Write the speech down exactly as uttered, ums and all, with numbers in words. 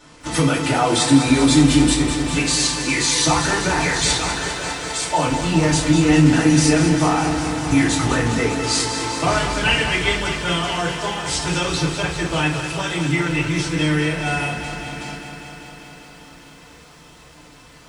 From the Gow Studios in Houston, this is Soccer Matters on E S P N ninety-seven point five. Here's Glenn Davis. All right, tonight to begin with uh, our thoughts to those affected by the flooding here in the Houston area. Uh,